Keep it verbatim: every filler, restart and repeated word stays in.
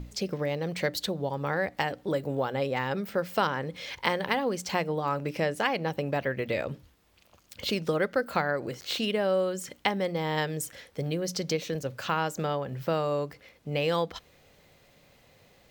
take random trips to Walmart at like one a.m. for fun, and I'd always tag along because I had nothing better to do. She'd load up her cart with Cheetos, M and M's, the newest editions of Cosmo and Vogue, nail polish.